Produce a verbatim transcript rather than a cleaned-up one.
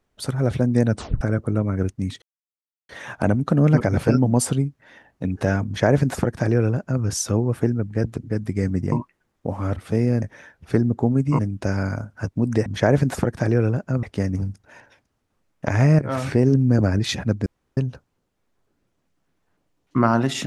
بصراحة الأفلام دي أنا اتفرجت عليها كلها ما عجبتنيش. أنا ممكن أقول لك على فيلم مصري، أنت مش عارف أنت اتفرجت عليه ولا لأ، بس هو فيلم بجد بجد جامد يعني. وحرفيا فيلم كوميدي، أنت هتموت ضحك. مش عارف أنت اتفرجت عليه ولا لأ بس يعني. عارف اه، فيلم معلش إحنا بنتقابل؟ معلش